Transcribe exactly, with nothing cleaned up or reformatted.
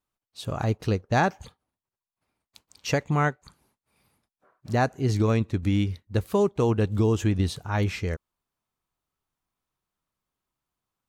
So I click that, check mark. That is going to be the photo that goes with this iShare.